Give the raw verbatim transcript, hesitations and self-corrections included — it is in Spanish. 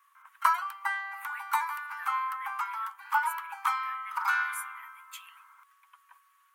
Fue cofundador del Telón Experimental de la Universidad de Chile.